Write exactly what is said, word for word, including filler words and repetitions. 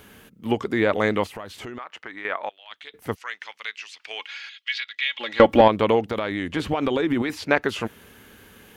look at the Outlandos race too much, but yeah, I like it. For free and confidential support, visit the gambling helpline dot org dot a u. Just one to leave you with, Snackers from